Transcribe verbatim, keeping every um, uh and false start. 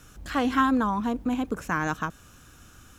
ใครห้ามน้องให้ไม่ให้ปรึกษาเหรอครับ